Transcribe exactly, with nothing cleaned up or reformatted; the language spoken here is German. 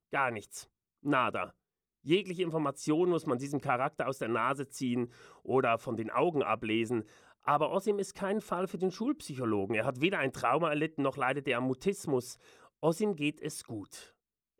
Gar nichts. Nada. Jegliche Information muss man diesem Charakter aus der Nase ziehen oder von den Augen ablesen. Aber Osim ist kein Fall für den Schulpsychologen. Er hat weder ein Trauma erlitten, noch leidet er am Mutismus. Osim geht es gut.